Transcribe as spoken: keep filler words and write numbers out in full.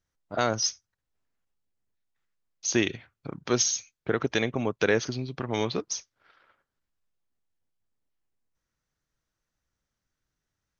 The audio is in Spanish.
Ah, s- sí, pues creo que tienen como tres que son súper famosos.